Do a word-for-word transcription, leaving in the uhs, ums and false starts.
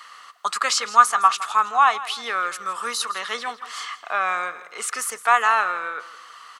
En tout cas, chez moi, ça marche trois mois et puis euh, je me rue sur les rayons. Euh, est-ce que c'est pas là euh,